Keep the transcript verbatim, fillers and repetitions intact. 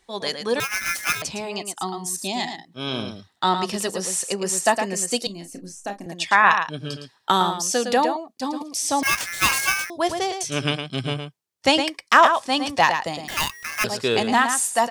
it literally tearing its own skin mm. um, because it was it was stuck in the stickiness. It was stuck in the trap. Mm-hmm. um, so don't don't so with it. Mm-hmm, mm-hmm. Think out, think that thing. That's like, good. And that's that's